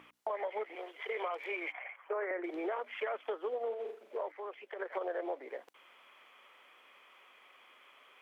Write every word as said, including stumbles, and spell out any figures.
Am avut în prima zi doi eliminați și astăzi unul au folosit telefoanele mobile.